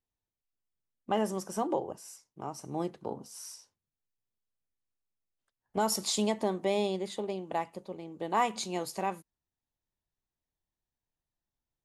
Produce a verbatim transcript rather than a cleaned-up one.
Mas as músicas são boas. Nossa, muito boas. Nossa, tinha também, deixa eu lembrar que eu tô lembrando. Ai, tinha os Tra...